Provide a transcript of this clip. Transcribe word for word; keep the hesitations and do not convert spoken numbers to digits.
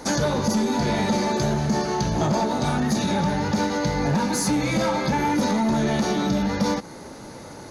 Go together, hold on together, and I'm see all kinds of women.